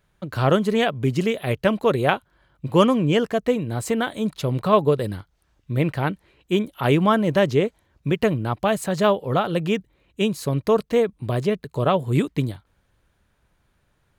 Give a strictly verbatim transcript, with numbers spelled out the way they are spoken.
ᱜᱷᱟᱨᱚᱸᱡᱽ ᱨᱮᱭᱟᱜ ᱵᱤᱡᱽᱞᱤ ᱟᱭᱴᱮᱢ ᱠᱚ ᱨᱮᱭᱟᱜ ᱜᱚᱱᱚᱝ ᱧᱮᱞ ᱠᱟᱛᱮ ᱱᱟᱥᱮᱱᱟᱜ ᱤᱧ ᱪᱚᱢᱠᱟᱣ ᱜᱚᱫ ᱮᱱᱟ, ᱢᱮᱱᱠᱷᱟᱱ ᱤᱧ ᱟᱭᱩᱢᱟᱹᱱ ᱮᱫᱟ ᱡᱮ ᱢᱤᱫᱴᱟᱝ ᱱᱟᱯᱟᱭ ᱥᱟᱡᱟᱣ ᱚᱲᱟᱜ ᱞᱟᱹᱜᱤᱫ ᱤᱧ ᱥᱚᱱᱛᱚᱨ ᱛᱮ ᱵᱟᱡᱮᱴ ᱠᱚᱨᱟᱣ ᱦᱩᱭᱩᱜ ᱛᱤᱧᱟᱹ ᱾